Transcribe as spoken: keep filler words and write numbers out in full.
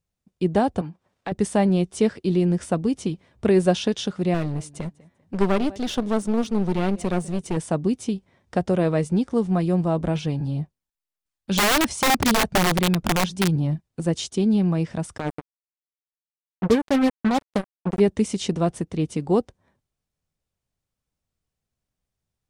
и датам, описание тех или иных событий, произошедших в реальности, говорит лишь об возможном варианте развития событий, которое возникло в моем воображении. Желаю всем приятного времяпровождения за чтением моих рассказов. Был конец марта, две тысячи двадцать третий год.